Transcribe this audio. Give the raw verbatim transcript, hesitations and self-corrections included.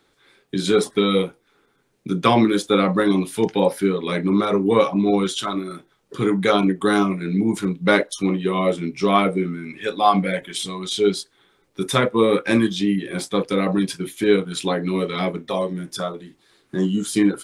it's just the the dominance that I bring on the football field. Like, no matter what, I'm always trying to put a guy on the ground and move him back twenty yards and drive him and hit linebackers. So it's just the type of energy and stuff that I bring to the field. It's like no other. I have a dog mentality, and you've seen it